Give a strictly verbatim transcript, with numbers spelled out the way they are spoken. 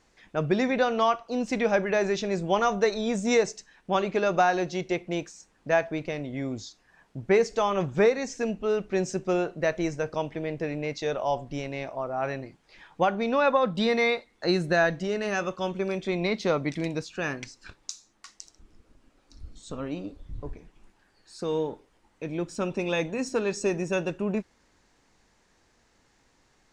Now, believe it or not, in situ hybridization is one of the easiest molecular biology techniques that we can use, based on a very simple principle, that is the complementary nature of D N A or R N A. What we know about D N A is that D N A have a complementary nature between the strands. Sorry, okay. So it looks something like this. So let's say these are the two different